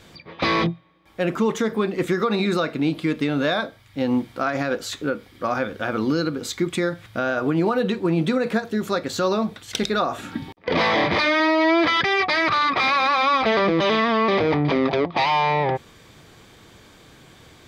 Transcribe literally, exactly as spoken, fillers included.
And a cool trick, when if you're going to use like an E Q at the end of that, and I have it, I'll have it, I have it a little bit scooped here. Uh, when you want to do, when you're doing a cut through for like a solo, just kick it off.